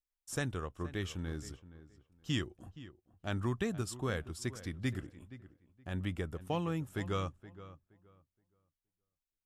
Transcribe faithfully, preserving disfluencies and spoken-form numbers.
Center of rotation is Q. And rotate the square to sixty degrees. And we get the following figure.